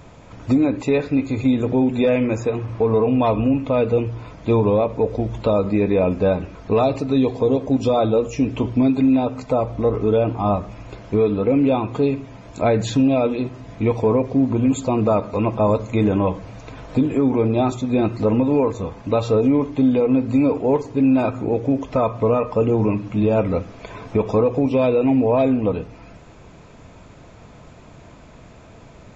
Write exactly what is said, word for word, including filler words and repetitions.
Dine tekniki hili gow diýmesen, olaryň mazmuntaýdan döwrap hukukda diýerýär däl. Laýtyda ýokary okuwjylar üçin türkmen diline kitaplar ören az. Öldürem ýanky aýdyşmaly ýokary okuw bilim standartlaryna gawat gelenok. Dil öwrenýän studentlerimiz bolsa, daşary ýurt dillerini diňe ors dilinäki okuw kitaplary arkaly öwrenip bilýärler. Ýokary okuwjylaryň mugallimleri